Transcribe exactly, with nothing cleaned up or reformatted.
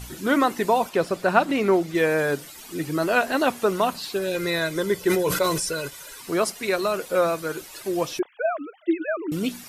nu är man tillbaka, så att det här blir nog eh, liksom en, en öppen match med, med mycket målchanser. Och jag spelar över två tjugo nittio